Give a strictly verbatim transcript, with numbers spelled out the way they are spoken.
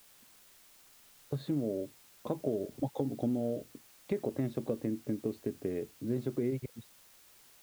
私も過去、まあ、この、この結構転職は転々としてて、前職営業